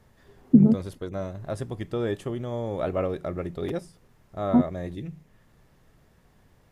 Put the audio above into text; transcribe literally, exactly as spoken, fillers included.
Ujú. Entonces, pues nada, hace poquito de hecho vino Álvaro, Alvarito Díaz a Medellín